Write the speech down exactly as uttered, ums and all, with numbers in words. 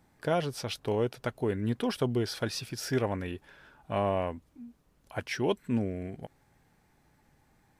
кажется, что это такой не то чтобы сфальсифицированный э, отчет, ну,